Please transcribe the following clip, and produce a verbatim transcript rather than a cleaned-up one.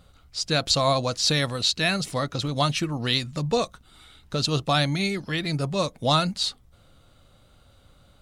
Steps are what SAVOR stands for because we want you to read the book. Because it was by me reading the book once,